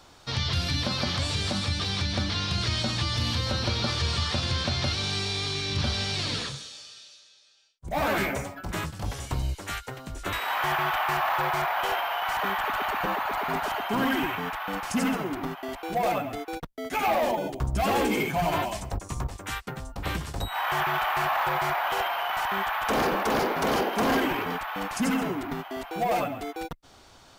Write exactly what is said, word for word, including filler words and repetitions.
Three, two, one, go! Donkey Kong! Three, two, one.